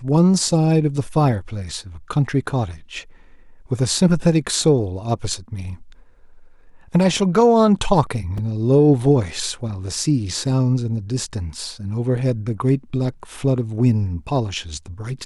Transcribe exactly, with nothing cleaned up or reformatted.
one side of the fireplace of a country cottage, with a sympathetic soul opposite me, and I shall go on talking in a low voice while the sea sounds in the distance, and overhead the great black flood of wind polishes the bright